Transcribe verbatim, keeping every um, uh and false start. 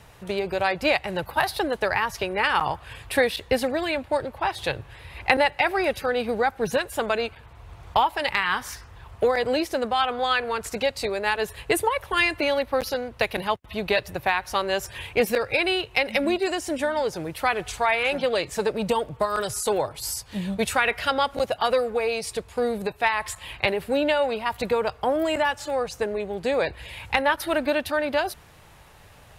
be a good idea. And the question that they're asking now, Trish, is a really important question, and that every attorney who represents somebody often asks, or at least in the bottom line wants to get to, and that is, is my client the only person that can help you get to the facts on this? Is there any, and, and we do this in journalism, we try to triangulate so that we don't burn a source. Mm-hmm. We try to come up with other ways to prove the facts, and if we know we have to go to only that source, then we will do it. And that's what a good attorney does.